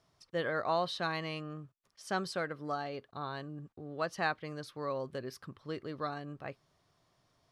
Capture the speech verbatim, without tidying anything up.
that are all shining some sort of light on what's happening in this world that is completely run by